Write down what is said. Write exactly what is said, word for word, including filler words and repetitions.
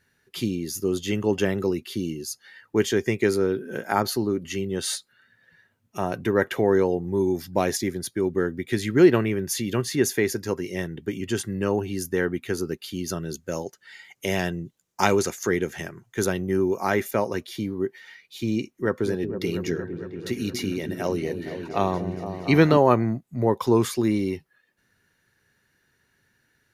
keys, those jingle jangly keys, which I think is an absolute genius uh, directorial move by Steven Spielberg, because you really don't even see, you don't see his face until the end, but you just know he's there because of the keys on his belt. And I was afraid of him because I knew, I felt like he re- he represented danger to E T and Elliot. Um, even though I'm more closely